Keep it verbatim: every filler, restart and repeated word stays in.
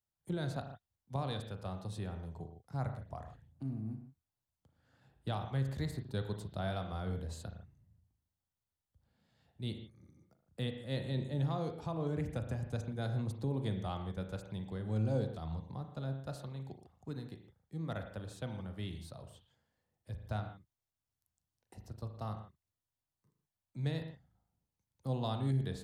yleensä valjastetaan tosiaan niin kuin härkäpari. Mm-hmm. Ja meitä kristittyjä kutsutaan elämään yhdessä. Niin en, en, en halua yrittää tehdä tästä mitään semmoista tulkintaa, mitä tästä niin kuin ei voi löytää, mutta mä ajattelen, että tässä on niin kuin kuitenkin ymmärrettävissä semmoinen viisaus, että, että tota, me ollaan yhdessä